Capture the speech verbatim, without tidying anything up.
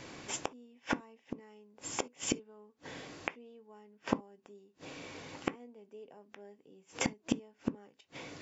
C five nine six zero three one four D, and the date of birth is thirtieth March